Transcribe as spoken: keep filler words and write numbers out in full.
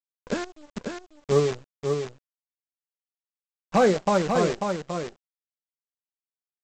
うん、うん。はいはいはいはいはい。